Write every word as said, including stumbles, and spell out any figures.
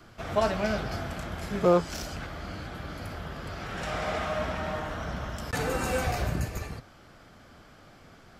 八点半。嗯。